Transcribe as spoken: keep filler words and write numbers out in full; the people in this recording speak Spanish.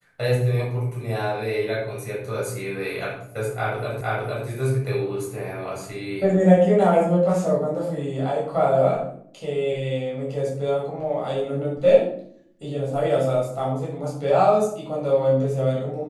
¿Hayas tenido oportunidad de ir a conciertos así de artistas, ar- ar- ar- artistas que te gusten o así? Pues mira que una vez me pasó cuando fui a Ecuador, que me quedé hospedado como ahí en un hotel y yo no sabía, o sea, estábamos ahí como hospedados y cuando empecé a ver como